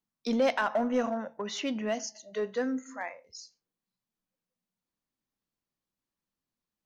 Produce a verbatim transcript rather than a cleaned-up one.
Il est à environ au sud-ouest de Dumfries.